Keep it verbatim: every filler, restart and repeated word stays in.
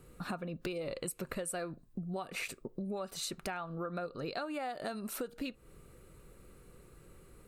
have any beer is because I watched Watership Down remotely. Oh yeah, um, for the people